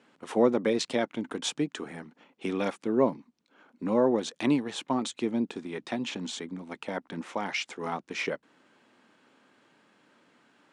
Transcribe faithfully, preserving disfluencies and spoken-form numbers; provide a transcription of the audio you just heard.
Before the base captain could speak to him, he left the room, nor was any response given to the attention signal the captain flashed throughout the ship.